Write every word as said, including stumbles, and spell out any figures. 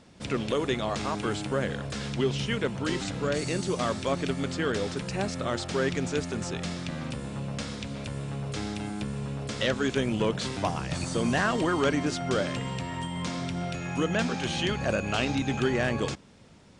After loading our hopper sprayer, we'll shoot a brief spray into our bucket of material to test our spray consistency. Everything looks fine, so now we're ready to spray. Remember to shoot at a ninety degree angle.